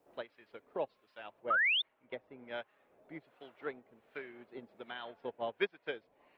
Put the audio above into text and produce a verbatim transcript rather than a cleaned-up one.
places across the southwest, and getting uh, beautiful drink and food into the mouths of our visitors.